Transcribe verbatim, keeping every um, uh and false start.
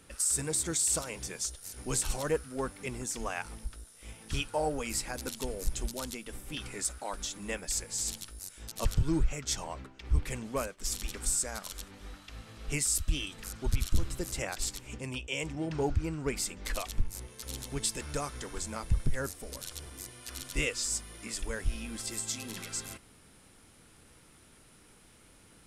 A sinister scientist was hard at work in his lab. He always had the goal to one day defeat his arch nemesis, a blue hedgehog who can run at the speed of sound. His speed will be put to the test in the annual Mobian Racing Cup, which the Doctor was not prepared for. This is where he used his genius